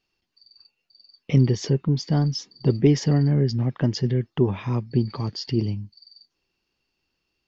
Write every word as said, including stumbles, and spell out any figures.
In this circumstance, the base runner is not considered to have been caught stealing.